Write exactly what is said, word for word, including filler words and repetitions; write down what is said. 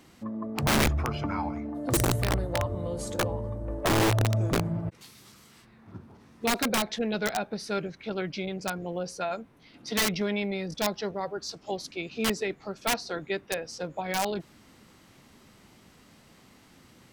Personality. What's the family want most of all? Food. Welcome back to another episode of Killer Genes. I'm Melissa. Today joining me is Doctor Robert Sapolsky. He is a professor, get this, of biology